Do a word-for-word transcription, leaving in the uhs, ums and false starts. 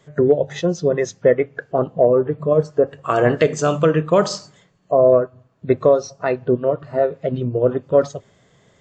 two options. One is predict on all records that aren't example records, or because I do not have any more records of